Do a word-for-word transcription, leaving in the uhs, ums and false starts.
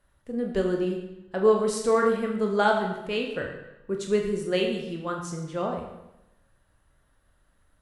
the nobility, I will restore to him the love and favor which with his lady he once enjoyed.